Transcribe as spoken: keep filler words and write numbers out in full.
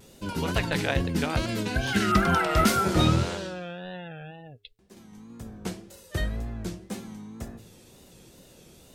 What about that guy at the god?